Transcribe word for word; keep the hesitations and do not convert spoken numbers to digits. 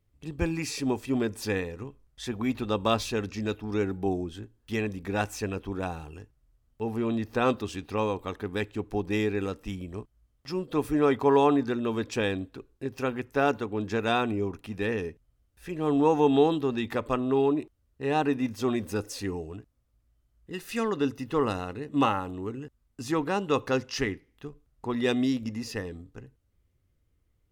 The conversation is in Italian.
Il bellissimo fiume Zero, seguito da basse arginature erbose, piene di grazia naturale, ove ogni tanto si trova qualche vecchio podere latino, giunto fino ai coloni del Novecento e traghettato con gerani e orchidee, fino al nuovo mondo dei capannoni e aree di zonizzazione. Il fiolo del titolare, Manuel, sgogando a calcetto con gli amici di sempre.